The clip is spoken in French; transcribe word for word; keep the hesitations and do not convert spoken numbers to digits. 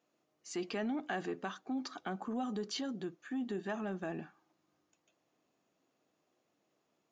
Ces canons avaient par contre un couloir de tir de plus de vers l'aval.